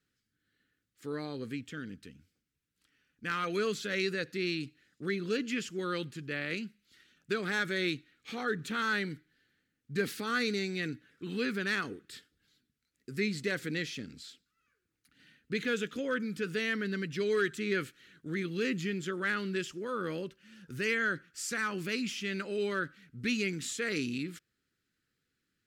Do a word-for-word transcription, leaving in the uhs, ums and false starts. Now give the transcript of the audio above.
for all of eternity. Now, I will say that the religious world today, they'll have a hard time defining and living out these definitions. Because according to them and the majority of religions around this world, their salvation or being saved